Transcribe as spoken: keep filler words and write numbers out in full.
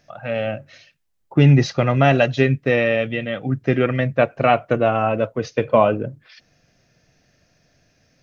Eh, quindi secondo me la gente viene ulteriormente attratta da, da queste cose.